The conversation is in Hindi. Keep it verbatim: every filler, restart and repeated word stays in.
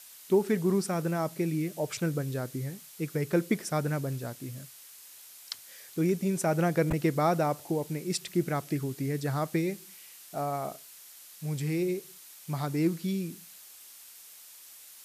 तो फिर गुरु साधना आपके लिए ऑप्शनल बन जाती है, एक वैकल्पिक साधना बन जाती है। तो ये तीन साधना करने के बाद आपको अपने इष्ट की प्राप्ति होती है, जहाँ पे आ, मुझे महादेव की